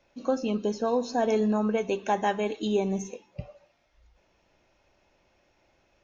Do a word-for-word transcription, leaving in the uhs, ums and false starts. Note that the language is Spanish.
Y empezó a usar el nombre de Cadáver Inc.